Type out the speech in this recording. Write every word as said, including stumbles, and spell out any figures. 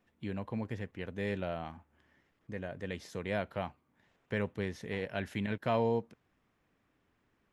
y uno como que se pierde de la, de la, de la historia de acá. Pero pues eh, al fin y al cabo